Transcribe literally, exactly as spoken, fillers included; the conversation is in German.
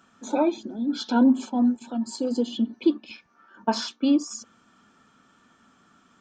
Die Bezeichnung stammt vom französischen "pic", was Spieß